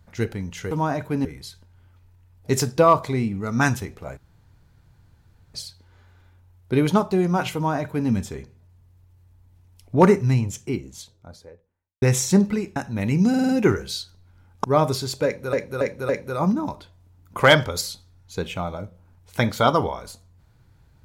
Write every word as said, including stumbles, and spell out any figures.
dripping tree for my equanimity. It's a darkly romantic place. But it was not doing much for my equanimity. What it means is, I said, there's simply that many murderers. I rather suspect that, that, that, that I'm not. Krampus, said Shiloh, thinks otherwise.